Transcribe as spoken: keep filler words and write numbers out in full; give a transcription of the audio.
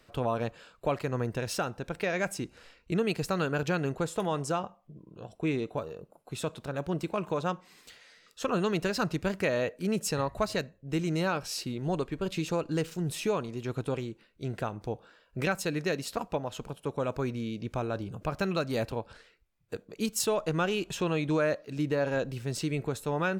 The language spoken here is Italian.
trovare qualche nome interessante, perché ragazzi i nomi che stanno emergendo in questo Monza, qui, qui sotto tra gli appunti qualcosa, sono dei nomi interessanti perché iniziano quasi a delinearsi in modo più preciso le funzioni dei giocatori in campo, grazie all'idea di Stroppa, ma soprattutto quella poi di, di Palladino. Partendo da dietro, Izzo e Marie sono i due leader difensivi in questo momento.